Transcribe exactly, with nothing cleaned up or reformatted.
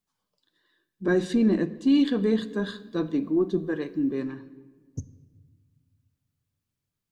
Wy fine it tige wichtich dat wy goed te berikken binne.